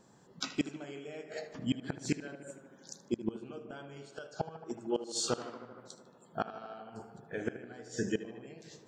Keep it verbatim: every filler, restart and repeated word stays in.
This is my leg. You can see that it was not damaged at all. It was uh, uh, a very nice debonning.